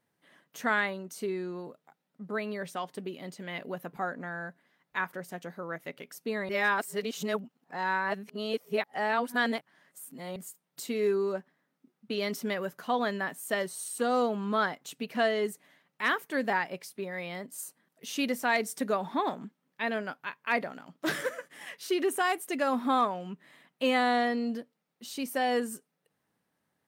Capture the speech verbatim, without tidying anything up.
trying to bring yourself to be intimate with a partner after such a horrific experience. To be intimate with Cullen, that says so much, because after that experience, she decides to go home. I don't know. I, I don't know. She decides to go home, and she says,